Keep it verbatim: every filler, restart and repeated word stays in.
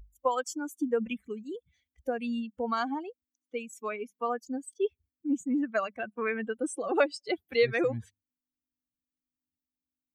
spoločnosti dobrých ľudí, ktorí pomáhali tej svojej spoločnosti. Myslím, že veľakrát povieme toto slovo ešte v priebehu.